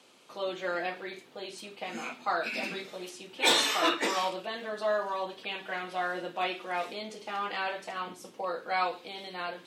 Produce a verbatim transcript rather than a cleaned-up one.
closure, every place you cannot park, every place you can't park, where all the vendors are, where all the campgrounds are, the bike route into town, out of town, support route, in and out of